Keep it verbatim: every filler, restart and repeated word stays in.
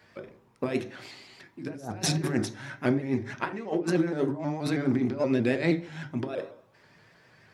Like, that's, that's the difference. I mean, I knew I wasn't gonna, Rome wasn't going to be built in a day, but